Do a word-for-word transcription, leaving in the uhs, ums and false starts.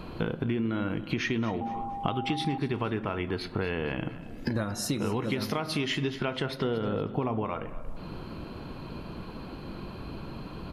din Chișinău. Aduceți-ne câteva detalii despre da, sigur, orchestrație da. și despre această colaborare.